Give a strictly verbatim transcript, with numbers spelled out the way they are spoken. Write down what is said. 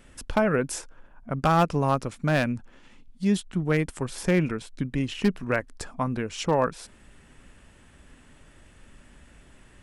Pirates, a bad lot of men, used to wait for sailors to be shipwrecked on their shores.